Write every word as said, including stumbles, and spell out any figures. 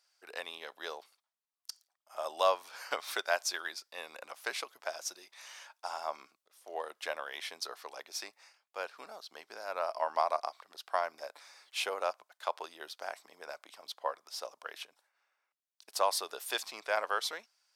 any uh, real uh, love for that series in an official capacity um, for Generations or for Legacy. But who knows? Maybe that uh, Armada Optimus Prime that showed up a couple years back, maybe that becomes part of the celebration. It's also the fifteenth anniversary